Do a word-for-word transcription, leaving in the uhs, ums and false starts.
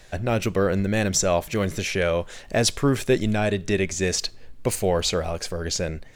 Nigel Burton, the man himself, joins the show as proof that United did exist before Sir Alex Ferguson.